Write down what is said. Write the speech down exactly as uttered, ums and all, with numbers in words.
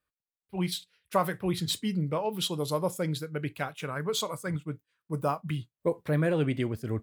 police, traffic police and speeding, but obviously there's other things that maybe catch your eye. What sort of things would, would that be? Well, primarily we deal with the road